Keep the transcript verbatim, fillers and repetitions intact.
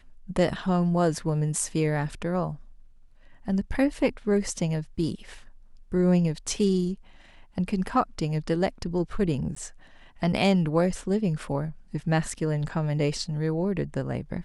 that home was woman's sphere after all, and the perfect roasting of beef, brewing of tea, and concocting of delectable puddings, an end worth living for if masculine commendation rewarded the labour.